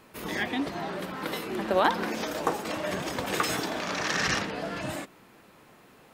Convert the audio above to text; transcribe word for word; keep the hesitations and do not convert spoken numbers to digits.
You reckon? At the what?